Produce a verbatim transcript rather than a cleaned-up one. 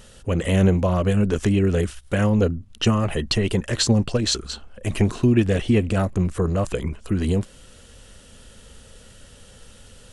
When Ann and Bob entered the theater, they found that John had taken excellent places and concluded that he had got them for nothing through the influence